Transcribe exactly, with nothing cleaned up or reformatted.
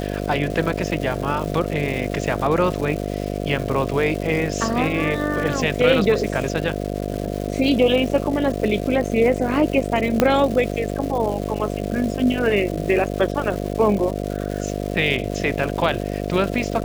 hay un tema que se llama eh, que se llama Broadway, y en Broadway es ah, eh, el centro okay, de los yo, musicales allá. Sí, yo lo he visto como en las películas y eso, ay, que estar en Broadway, que es como, como siempre un sueño de, de las personas, supongo. Sí, sí, tal cual. ¿Tú has visto